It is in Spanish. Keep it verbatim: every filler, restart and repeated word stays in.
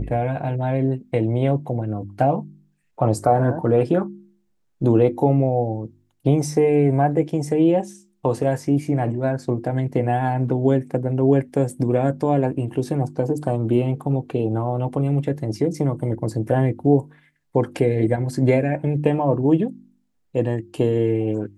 Empecé a armar el, el mío como en octavo, cuando estaba en el Ajá. colegio. Duré como quince más de quince días, o sea, así sin ayuda absolutamente nada, dando vueltas, dando vueltas, duraba todas las, incluso en las clases también como que no, no ponía mucha atención, sino que me concentraba en el cubo, porque digamos, ya era un tema de orgullo en el que